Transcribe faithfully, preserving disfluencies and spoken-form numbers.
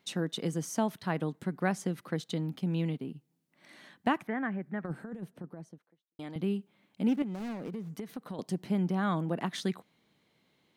Church is a self-titled progressive Christian community. Back then, I had never heard of progressive Christianity, and even now, it is difficult to pin down what actually